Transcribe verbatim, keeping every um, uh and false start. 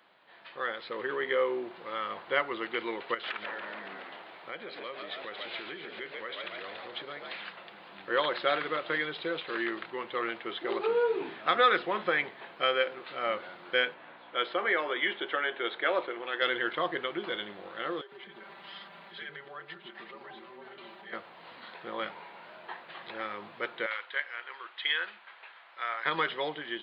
All right, so here we go. Uh, that was a good little question there. I just love these questions here. These are good questions, y'all. Don't you think? Are y'all excited about taking this test, or are you going to turn it into a skeleton? I've noticed one thing uh, that uh, that uh, some of y'all that used to turn into a skeleton when I got in here talking don't do that anymore, and I really appreciate that. You seem to be more interested for some reason. Yeah, well, yeah. Um, but uh, t uh, number ten, uh, how much voltage is